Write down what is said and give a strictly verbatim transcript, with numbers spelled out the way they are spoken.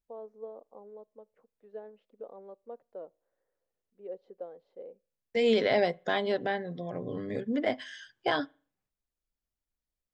fazla anlatmak, çok güzelmiş gibi anlatmak da bir açıdan şey. Değil, evet, bence ben de doğru bulmuyorum. Bir de ya